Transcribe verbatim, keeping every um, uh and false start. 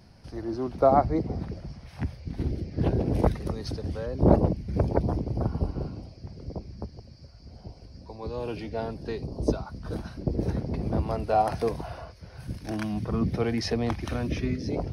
i risultati, anche questo è bello, pomodoro gigante Zac che mi ha mandato un produttore di sementi francesi.